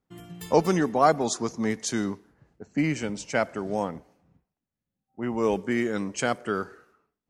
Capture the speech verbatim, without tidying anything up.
Open your Bibles with me to Ephesians chapter one. We will be in chapter